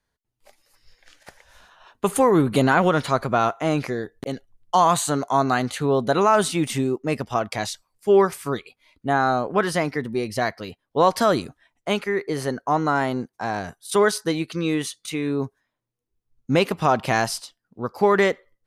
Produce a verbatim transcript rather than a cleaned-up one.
Before we begin, I want to talk about Anchor, an awesome online tool that allows you to make a podcast for free. Now, what is Anchor to be exactly? Well, I'll tell you. Anchor is an online uh, source that you can use to make a podcast, record it,